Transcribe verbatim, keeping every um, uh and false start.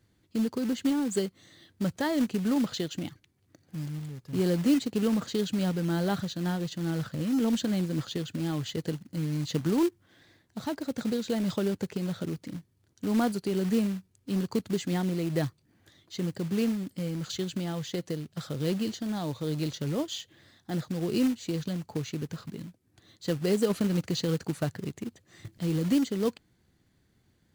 עם ליקוי בשמיעה זה מתי הם קיבלו מכשיר שמיעה. ילדים שקיבלו מכשיר שמיעה במהלך השנה הראשונה לחיים, לא משנה אם זה מכשיר שמיעה או שתל שבלול, אחר כך התחביר שלהם יכול להיות תקין לחלוטין. לעומת זאת, ילדים עם לקות בשמיעה מלידה, שמקבלים אה, מכשיר שמיעה או שתל אחרי גיל שנה או אחרי גיל שלוש, אנחנו רואים שיש להם קושי בתחביר. עכשיו, באיזה אופן זה מתקשר לתקופה קריטית? הילדים שלא